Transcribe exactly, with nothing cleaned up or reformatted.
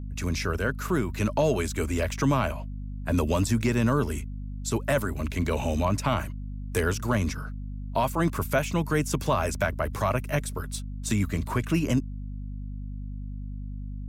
to ensure their crew can always go the extra mile, and the ones who get in early so everyone can go home on time. There's Grainger, offering professional-grade supplies backed by product experts so you can quickly and...